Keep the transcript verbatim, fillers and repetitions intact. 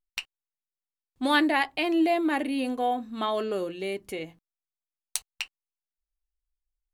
Mwanda en le maringo ma oloyo lee tee.